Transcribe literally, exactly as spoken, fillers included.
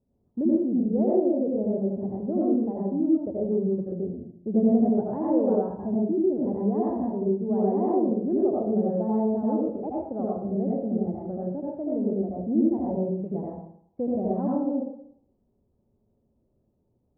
Minti biyar ne zai kai mutum a kilomita biyu da ɗigo sifili. Idan ka nufi arewa kan titin Aliyasa sai zuwa layin Gimba Umar bayan ka wuce X-Rock Investment and Construction Limited mita ɗari shida, sai kai hagu